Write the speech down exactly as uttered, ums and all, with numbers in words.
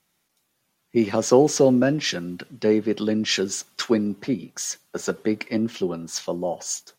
He has also mentioned David Lynch's "Twin Peaks" as a big influence for "Lost".